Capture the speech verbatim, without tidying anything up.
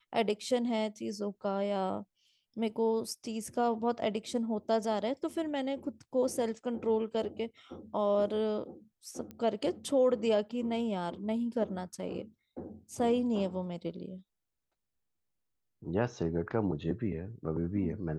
Addiction है चीजों का, या मेरे को उस चीज का बहुत एडिक्शन होता जा रहा है, तो फिर मैंने खुद को सेल्फ कंट्रोल करके और सब करके छोड़ दिया कि नहीं यार, नहीं करना चाहिए, सही नहीं है वो मेरे लिए। यार सिगरेट का मुझे भी है, अभी भी है, हम्म। मैं